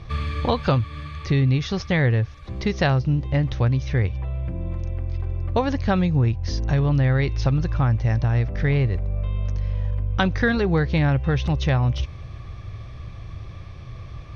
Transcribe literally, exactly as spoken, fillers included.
Welcome to Nicheless Narrative two thousand twenty-three. Over the coming weeks, I will narrate some of the content I have created. I'm currently working on a personal challenge